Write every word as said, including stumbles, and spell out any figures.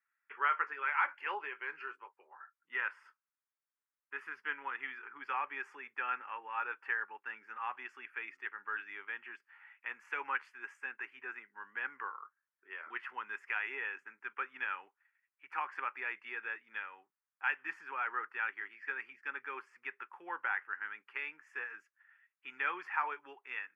referencing, like, I've killed the Avengers before. Yes. This has been one who's who's obviously done a lot of terrible things and obviously faced different versions of the Avengers, and so much to the extent that he doesn't even remember yeah. which one this guy is. And but you know, he talks about the idea that you know, I, this is what I wrote down here. He's gonna he's gonna go get the core back from him, and Kang says he knows how it will end.